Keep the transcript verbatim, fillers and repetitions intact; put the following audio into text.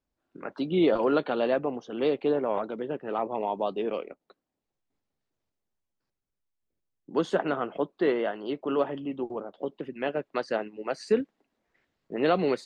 ما تيجي اقول لك على لعبة مسلية كده، لو عجبتك نلعبها مع بعض، ايه رأيك؟ بص، احنا هنحط يعني ايه، كل واحد ليه دور. هتحط في دماغك مثلا ممثل، نلعب